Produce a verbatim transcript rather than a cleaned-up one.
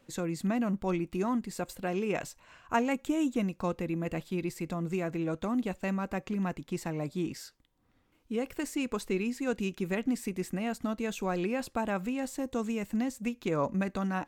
ορισμένων πολιτιών της Αυστραλίας, αλλά και η γενικότερη μεταχείριση των διαδηλωτών για θέματα κλιματικής αλλαγής. Η έκθεση υποστηρίζει ότι η κυβέρνηση της Νέας Νότιας Ουαλίας παραβίασε το διεθνές δίκαιο με το να